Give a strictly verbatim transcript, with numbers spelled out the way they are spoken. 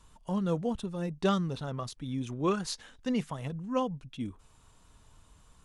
"Honour, what have I done that I must be used worse than if I had robbed you?"